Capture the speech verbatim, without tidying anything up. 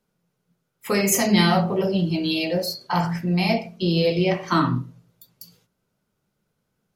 Fue diseñado por los ingenieros Ahmed y Elia Ham.